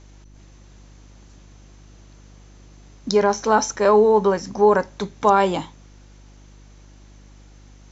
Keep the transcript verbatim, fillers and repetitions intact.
ярославская область город тупая